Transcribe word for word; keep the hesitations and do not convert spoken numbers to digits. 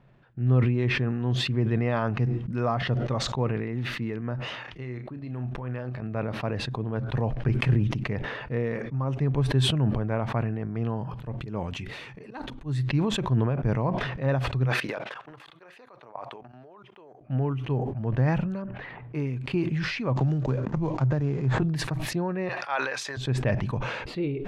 non riesce, non si vede neanche, lascia trascorrere il film e quindi non puoi neanche andare a fare secondo me troppe critiche, eh, ma al tempo stesso non puoi andare a fare nemmeno troppi elogi. Il lato positivo secondo me però è la fotografia, una fotografia che ho trovato molto molto moderna e che riusciva comunque proprio a dare soddisfazione al senso estetico. Sì,